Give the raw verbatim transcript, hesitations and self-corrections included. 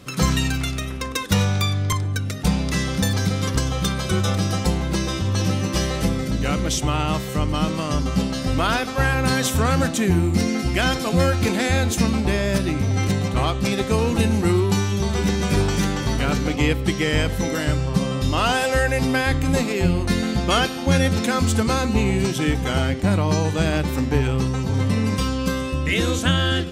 Got my smile from my mama, my brown eyes from her too. Got my working hands from Daddy, taught me the golden rule. Got my gift of gab from Grandpa, my learning back in the hill. But when it comes to my music, I got all that from Bill. Bill's high.